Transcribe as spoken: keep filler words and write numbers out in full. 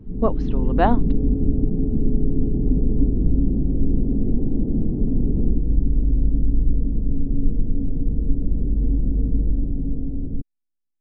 What was it all about?